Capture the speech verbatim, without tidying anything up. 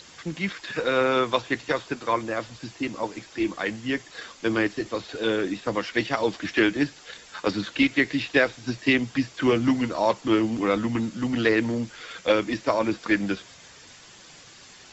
Gift, äh, was wirklich aufs zentrale Nervensystem auch extrem einwirkt, wenn man jetzt etwas, äh, ich sag mal, schwächer aufgestellt ist. Also es geht wirklich Nervensystem bis zur Lungenatmung oder Lungen, Lungenlähmung, äh, ist da alles drin. Das